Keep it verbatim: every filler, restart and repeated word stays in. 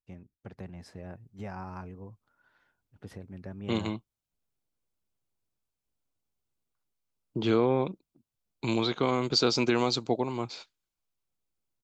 quien pertenece a, ya a algo, especialmente a mi edad. Ujú. Yo, música, empecé a sentirme hace poco nomás.